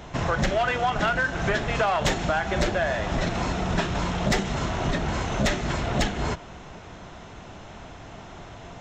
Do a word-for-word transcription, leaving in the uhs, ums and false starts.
for two thousand one hundred fifty dollars back in the day.